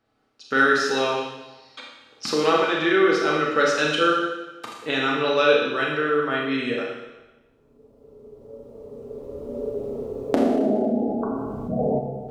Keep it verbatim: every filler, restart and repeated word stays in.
It's very slow. So what I'm going to do is I'm going to press enter and I'm going to let it render my media.